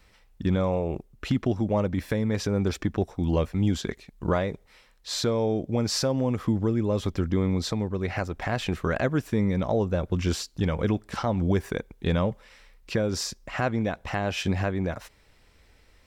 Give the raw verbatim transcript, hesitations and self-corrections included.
you know, people who want to be famous, and then there's people who love music, right? So when someone who really loves what they're doing, when someone really has a passion for it, everything and all of that will just, you know, it'll come with it, you know, because having that passion, having that